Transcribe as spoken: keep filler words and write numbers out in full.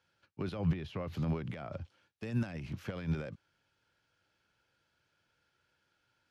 was obvious right from the word go. Then they fell into that